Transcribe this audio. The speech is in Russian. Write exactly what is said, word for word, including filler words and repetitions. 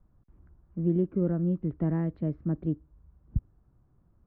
Великий уравнитель, вторая часть смотреть.